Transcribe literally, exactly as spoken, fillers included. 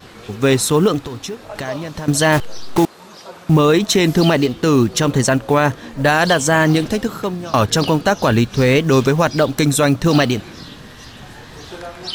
về số lượng tổ chức cá nhân tham gia cùng mới trên thương mại điện tử trong thời gian qua đã đặt ra những thách thức không nhỏ trong công tác quản lý thuế đối với hoạt động kinh doanh thương mại điện tử.